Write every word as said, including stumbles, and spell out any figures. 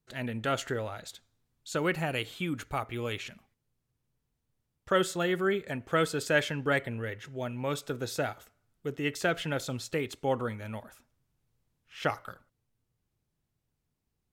and industrialized, so it had a huge population. Pro-slavery and pro-secession Breckinridge won most of the South, with the exception of some states bordering the North. Shocker.